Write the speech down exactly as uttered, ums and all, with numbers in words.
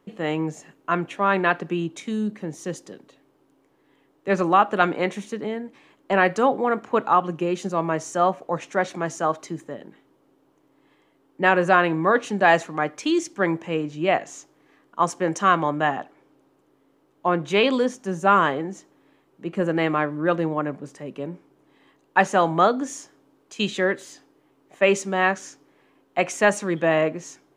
things, I'm trying not to be too consistent. There's a lot that I'm interested in, and I don't want to put obligations on myself or stretch myself too thin. Now, designing merchandise for my Teespring page, yes, I'll spend time on that. On J-List Designs, because the name I really wanted was taken, I sell mugs, t-shirts, face masks, accessory bags,